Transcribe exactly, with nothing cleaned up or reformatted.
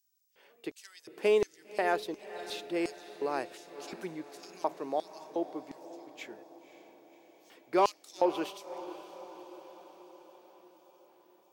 to carry the pain of your past in each day of your life, keeping you off from all hope of your future. God calls us to